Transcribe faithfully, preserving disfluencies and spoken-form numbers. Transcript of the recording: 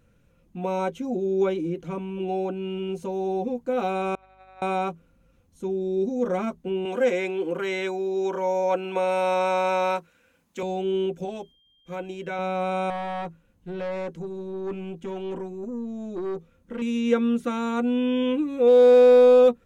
มาช่วยทำงนโศกาสู่รักเร่งเร็วร้อนมาจงพบพนิดาและทูลจงรู้เรียมสัน